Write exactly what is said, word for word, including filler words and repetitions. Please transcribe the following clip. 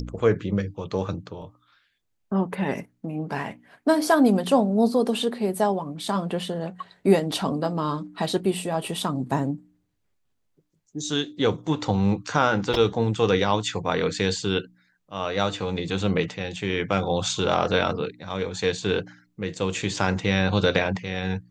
不会比美国多很多。OK， 明白。那像你们这种工作都是可以在网上就是远程的吗？还是必须要去上班？其实有不同看这个工作的要求吧，有些是呃要求你就是每天去办公室啊这样子，然后有些是每周去三天或者两天，